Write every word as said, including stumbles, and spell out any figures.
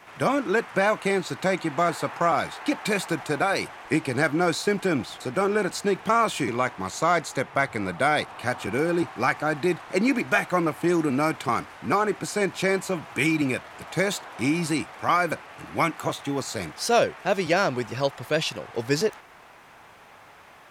Don't let bowel cancer take you by surprise. Get tested today. It can have no symptoms, so don't let it sneak past you like my sidestep back in the day. Catch it early, like I did, and you'll be back on the field in no time. ninety percent chance of beating it. The test, easy, private, and won't cost you a cent. So, have a yarn with your health professional or visit